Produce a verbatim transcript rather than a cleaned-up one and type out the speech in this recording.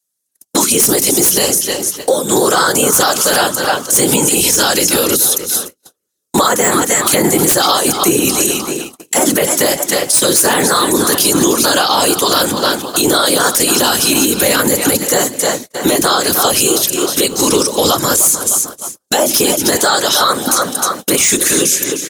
Bu hizmetimizle o nurani zatlara zemin ihzar ediyoruz. Madem kendimize ait değil, elbette sözler namındaki nurlara ait olan inayat-ı ilahiyi beyan etmekte medarı fahir ve gurur olamaz. Belki medarı hamd ve şükür